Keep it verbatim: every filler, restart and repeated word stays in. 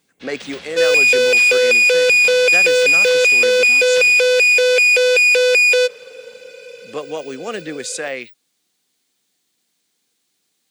make you ineligible for anything. That is not the story of the gospel. But what we want to do is say,